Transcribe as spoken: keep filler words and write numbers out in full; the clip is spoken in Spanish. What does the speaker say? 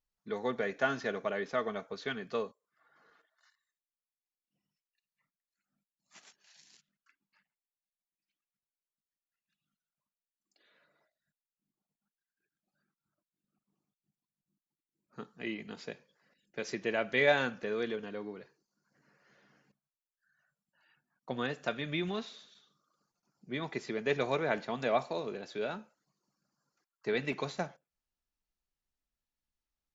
Los golpes a distancia, los paralizaba con las pociones, todo. Y no sé. Pero si te la pegan, te duele una locura. Como es, también vimos, vimos que si vendés los orbes al chabón de abajo de la ciudad, te vende cosas.